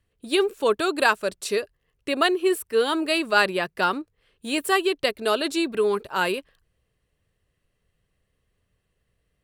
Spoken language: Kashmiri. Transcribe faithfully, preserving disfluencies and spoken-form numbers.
یِم فوٹوگرافر چھِ تِمن ہنٛز کٲم گٔیہِ واریاہ کم ییٖژاہ یہِ ٹٮ۪کنالوجی برونٛٹھ آیہِ۔